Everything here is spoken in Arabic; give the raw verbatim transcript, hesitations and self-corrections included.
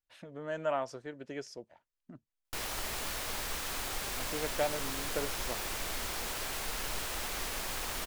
بما ان العصافير بتيجي الصبح. نشوفك فعلا ان انت لسه صح.